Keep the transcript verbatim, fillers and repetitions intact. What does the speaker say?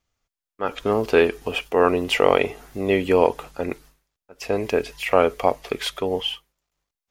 McNulty was born in Troy, New York and attended Troy public schools.